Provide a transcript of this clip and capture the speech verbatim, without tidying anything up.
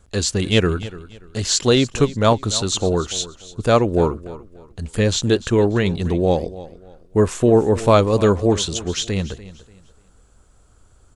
As they entered, a slave took Malchus's horse without a word, and fastened it to a ring in the wall, where four or five other horses were standing.